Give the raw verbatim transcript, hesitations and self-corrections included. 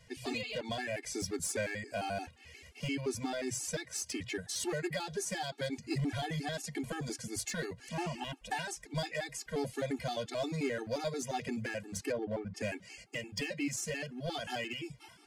I think that my exes would say, uh, he was my sex teacher. Swear to God this happened. Even Heidi has to confirm this because it's true. I don't have to. Ask my ex-girlfriend in college on the air what I was like in bed from scale of one to ten. And Debbie said what, Heidi?